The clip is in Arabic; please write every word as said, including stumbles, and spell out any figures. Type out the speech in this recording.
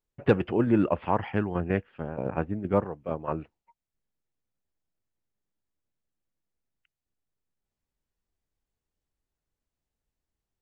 انت بتقول لي الاسعار حلوه هناك، فعايزين نجرب بقى يا معلم.